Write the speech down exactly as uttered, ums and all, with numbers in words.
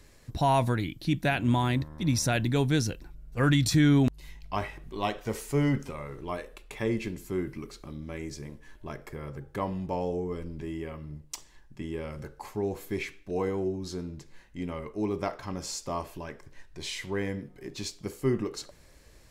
Poverty. Keep that in mind if you decide to go visit. thirty-two. I like the food though. Like Cajun food looks amazing. Like uh, the gumbo and the um, the uh, the crawfish boils and you know all of that kind of stuff. Like the shrimp. It just the food looks